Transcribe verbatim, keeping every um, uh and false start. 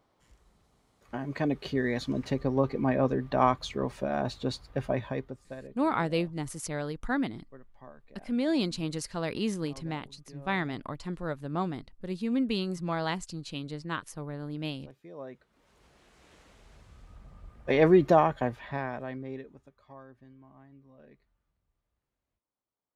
I'm kind of curious. I'm going to take a look at my other docks real fast, just if I hypothetically... Nor are they necessarily permanent. Where to park at. A chameleon changes color easily to match its environment or temper of the moment, but a human being's more lasting change is not so readily made. I feel like every dock I've had, I made it with a carve in mind, like...